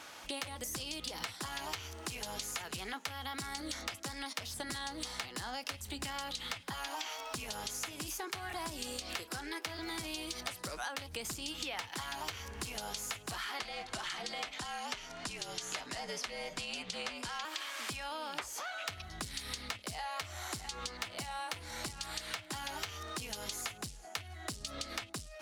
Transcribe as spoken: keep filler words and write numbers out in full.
Quería decir ya adiós, está bien o para mal, esto no es personal, no hay nada que explicar. Adiós, si dicen por ahí que con aquel me vi, es probable que sí, ya. Adiós, bájale, bájale, adiós, ya me despedí de adiós. Yeah, yeah, adiós.